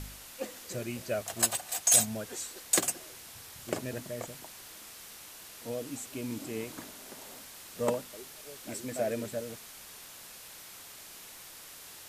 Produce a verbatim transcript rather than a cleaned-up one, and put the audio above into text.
छरी, चाकू, चम्मच इसमें रखा है सर। और इसके नीचे एक ड्रॉअर, इसमें सारे मसाले